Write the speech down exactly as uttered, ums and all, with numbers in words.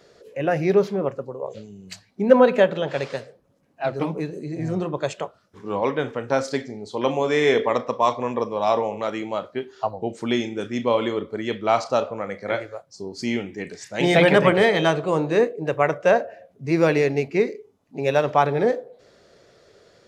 எல்லா ஹீரோஸுமே வருத்தப்படுவாங்க. இந்த மாதிரி கேரக்டர்லாம் கிடைக்காது. இது வந்து ரொம்ப கஷ்டம். Already fantastic. நீங்க சொல்லும் போதே படத்தை பார்க்கணுன்றது ஒரு ஆர்வம் இன்னும் அதிகமா இருக்கு. ஹோப்ஃபுல்லி இந்த தீபாவளி ஒரு பெரிய பிளாஸ்டா இருக்கும்னு நினைக்கிறேன். So see you in theaters. நீ என்ன பண்ணு, எல்லாத்துக்கும் வந்து இந்த படத்தை தீபாவளி அன்னைக்கு நீங்க எல்லாரும் பாருங்கன்னு